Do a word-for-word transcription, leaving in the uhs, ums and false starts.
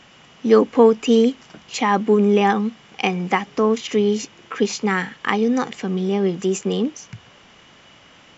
Yo Po Tee, Chia Boon Leong and Dato Sri Krishna Are YOU not familiar with These Names